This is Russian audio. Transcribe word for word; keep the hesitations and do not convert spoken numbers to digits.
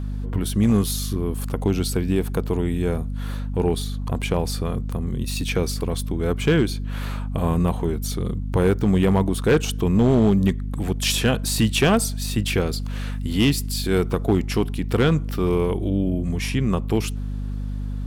Плюс-минус в такой же среде, в которой я рос, общался, там и сейчас расту и общаюсь, находится. Поэтому я могу сказать, что ну, не, вот сейчас, сейчас есть такой четкий тренд у мужчин на то, что